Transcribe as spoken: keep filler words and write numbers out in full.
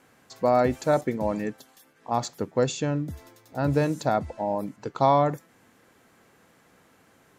By tapping on it, ask the question and then tap on the card.